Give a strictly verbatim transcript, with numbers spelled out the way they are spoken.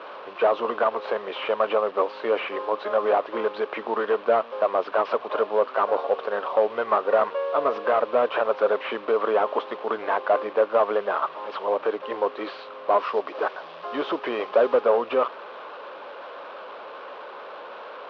ჯაზური გამოცემის შემაჯამებელ სიაში მოწინავე ადგილებზე ფიგურირებდა და მას განსაკუთრებულად გამოხობდნენ ხოლმე, მაგრამ ამას გარდა ჩანაწერებში ბევრი აკუსტიკური ნაკადი და გავლენა. ეს ყველაფერი კი მოდის ბავშვობიდან. იუსუფი დაიბადა ოჯახ